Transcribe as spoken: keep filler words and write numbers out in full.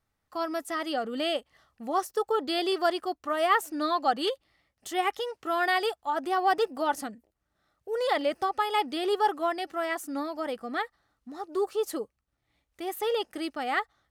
कर्मचारीहरूले वस्तुको डेलिभरीको प्रयास नगरी ट्र्याकिङ प्रणाली अद्यावधिक गर्छन्। उनीहरूले तपाईँलाई डेलिभर गर्ने प्रयास नगरेकोमा म दुखी छु। त्यसैले कृपया